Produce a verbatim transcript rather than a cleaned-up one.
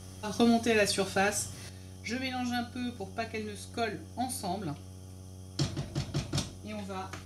remonter à la surface. Je mélange un peu pour pas qu'elles ne se collent ensemble. Et on va